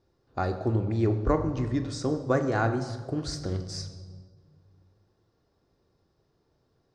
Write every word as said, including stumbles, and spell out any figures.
A economia e o próprio indivíduo são variáveis constantes.